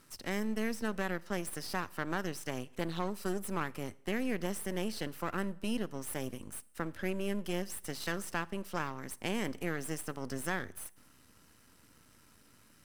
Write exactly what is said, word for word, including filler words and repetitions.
And there's no better place to shop for Mother's Day than Whole Foods Market. They're your destination for unbeatable savings, from premium gifts to show-stopping flowers and irresistible desserts.